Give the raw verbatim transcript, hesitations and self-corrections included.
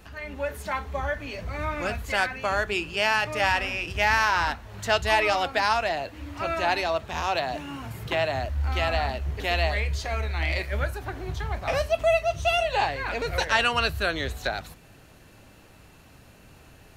Playing Woodstock Barbie. Oh, Woodstock Daddy. Barbie. Yeah, oh. Daddy. Yeah. Tell Daddy oh. all about it. Tell oh. Daddy all about it. Yes. Get it. Get oh. it. Get it. It's a great show tonight. It, it was a fucking good show, I thought. It was a pretty good show tonight. Yeah, it was. Okay. I don't want to sit on your steps.